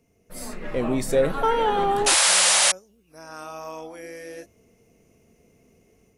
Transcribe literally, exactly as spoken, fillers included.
And we say, hi.